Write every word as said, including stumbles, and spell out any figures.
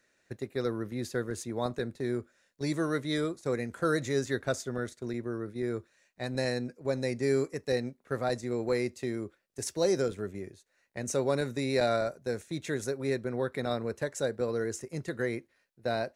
particular review service you want them to leave a review. So it encourages your customers to leave a review. And then when they do, it then provides you a way to display those reviews. And so one of the uh, the features that we had been working on with TechSite Builder is to integrate that